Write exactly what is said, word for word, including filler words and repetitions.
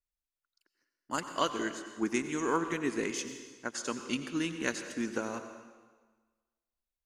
Might others within your organization have some inkling as to the